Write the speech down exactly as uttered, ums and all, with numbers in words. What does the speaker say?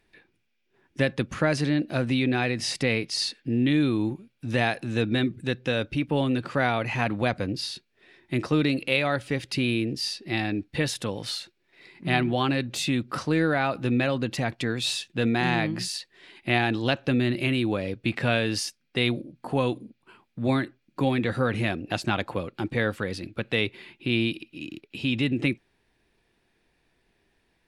that the President of the United States knew that the mem- that the people in the crowd had weapons, including A R fifteens and pistols, mm-hmm. and wanted to clear out the metal detectors, the mags, mm-hmm. and let them in anyway because they, quote, weren't going to hurt him. That's not a quote. I'm paraphrasing. But they he he didn't think